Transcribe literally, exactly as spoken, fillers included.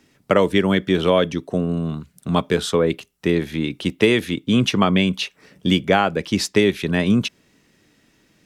para ouvir um episódio com uma pessoa aí que teve, que teve intimamente ligada, que esteve, né, intimamente